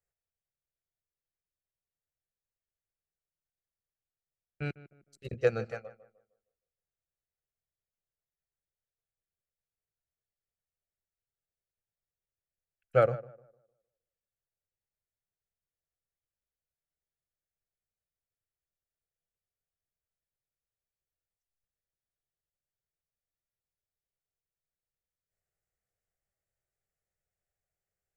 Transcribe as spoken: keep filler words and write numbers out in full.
Mm, sí, entiendo, entiendo. Claro.